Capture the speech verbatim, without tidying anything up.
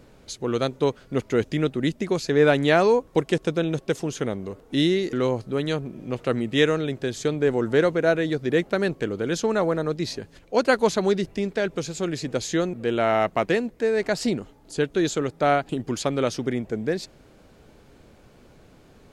Por lo tanto, nuestro destino turístico se ve dañado porque este hotel no esté funcionando. Y los dueños nos transmitieron la intención de volver a operar ellos directamente el hotel. Eso es una buena noticia. Otra cosa muy distinta es el proceso de licitación de la patente de casino, ¿cierto? Y eso lo está impulsando la superintendencia.